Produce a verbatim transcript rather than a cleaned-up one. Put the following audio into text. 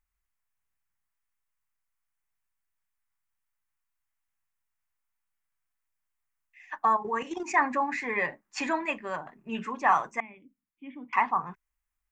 呃，我印象中是其中那个女主角在接受采访的